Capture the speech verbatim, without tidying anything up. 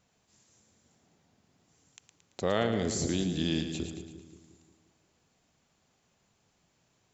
тайный свидетель